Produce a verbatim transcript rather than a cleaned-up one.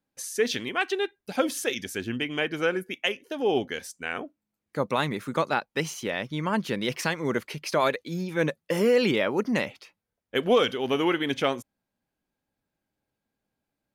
decision. Imagine a host city decision being made as early as the eighth of August now. God blimey, if we got that this year, can you imagine the excitement would have kickstarted even earlier, wouldn't it? It would, although there would have been a chance